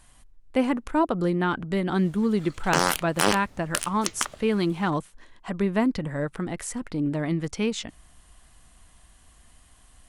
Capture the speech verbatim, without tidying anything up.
They had probably not been unduly depressed by the fact that her aunt's failing health had prevented her from accepting their invitation.